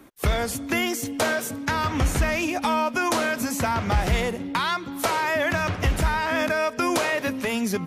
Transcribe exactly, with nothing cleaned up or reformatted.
First things first, I'ma say all the words inside my head. I'm fired up and tired of the way that things are